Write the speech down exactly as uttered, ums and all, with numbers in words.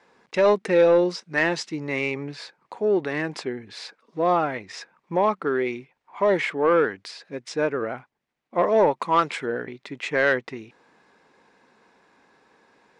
Telltales, nasty names, cold answers, lies, mockery, harsh words, et cetera, are all contrary to charity.